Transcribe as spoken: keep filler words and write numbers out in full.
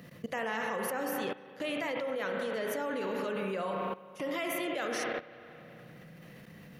带来好消息，可以带动两地的交流和旅游。陈开心表示。